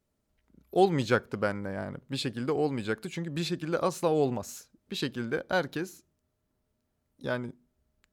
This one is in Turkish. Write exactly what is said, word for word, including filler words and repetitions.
olmayacaktı benimle yani. Bir şekilde olmayacaktı. Çünkü bir şekilde asla olmaz. Bir şekilde herkes yani